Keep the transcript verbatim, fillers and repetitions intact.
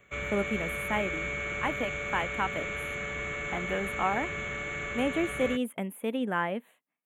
Filipino society, I picked five topics. And those are major cities and city life,